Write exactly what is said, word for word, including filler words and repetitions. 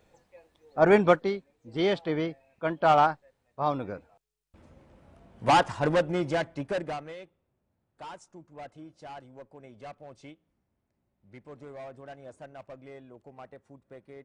Arvind Bhatti, GSTV, કંટાળા, ભાવનગર। વાત હળવદની, જ્યાં ટીકર ગામે કાચ તૂટવાથી ચાર યુવકોને ઈજા પહોંચી। બિપોરજોય વાવાઝોડાની અસરના પગલે લોકો માટે ફૂડ પેકેટ